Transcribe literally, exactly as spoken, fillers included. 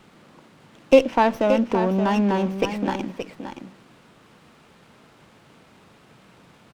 eight five seven two nine nine six nine